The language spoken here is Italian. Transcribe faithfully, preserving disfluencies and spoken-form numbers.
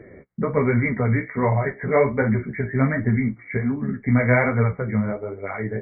Dopo aver vinto a Detroit, Rosberg successivamente vince l'ultima gara della stagione da Ride.